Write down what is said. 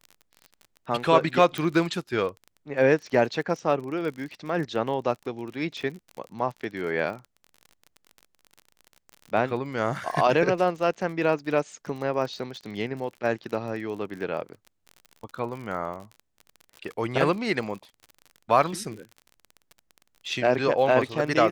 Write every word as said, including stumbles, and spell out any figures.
bir K bir K true damage atıyor. Evet, gerçek hasar vuruyor ve büyük ihtimal cana odaklı vurduğu için mahvediyor ya. Ben Bakalım ya. Arena'dan zaten biraz biraz sıkılmaya başlamıştım. Yeni mod belki daha iyi olabilir abi. Bakalım ya. Oynayalım ben... mı yeni mod? Var mısın? Şimdi, Şimdi erken, olmasa da biraz